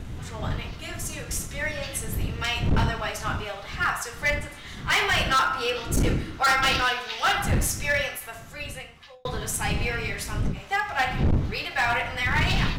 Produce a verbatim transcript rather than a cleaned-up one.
and it gives you experiences that you might otherwise not be able to have. So for instance, I might not be able to, or I might not even want to experience the freezing cold of Siberia or something like that, but I can read about it and there I am.